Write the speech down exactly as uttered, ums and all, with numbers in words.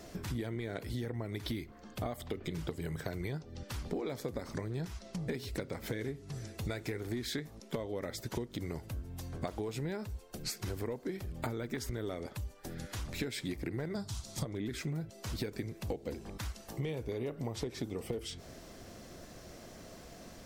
για μια γερμανική αυτοκινητοβιομηχανία που όλα αυτά τα χρόνια έχει καταφέρει να κερδίσει το αγοραστικό κοινό παγκόσμια, στην Ευρώπη αλλά και στην Ελλάδα. Πιο συγκεκριμένα θα μιλήσουμε για την Opel, μια εταιρεία που μας έχει συντροφεύσει